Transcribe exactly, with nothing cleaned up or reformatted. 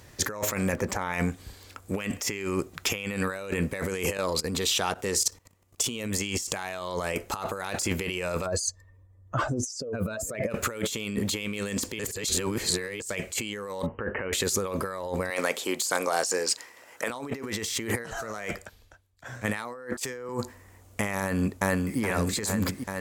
His girlfriend at the time went to Canaan Road in Beverly Hills and just shot this T M Z style like paparazzi video of us. Oh, that's so of funny. Us like approaching Jamie Lynn Spears. It's like two-year-old precocious little girl wearing like huge sunglasses, and all we did was just shoot her for like an hour or two, and and you know just and, and